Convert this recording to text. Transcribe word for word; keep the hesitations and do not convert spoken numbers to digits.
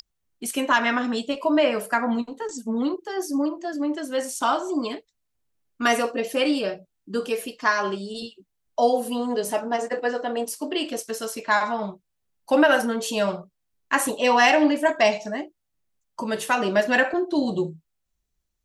esquentar minha marmita e comer. Eu ficava muitas, muitas, muitas, muitas vezes sozinha, mas eu preferia do que ficar ali ouvindo, sabe? Mas depois eu também descobri que as pessoas ficavam, como elas não tinham. Assim, eu era um livro aberto, né? Como eu te falei, mas não era com tudo.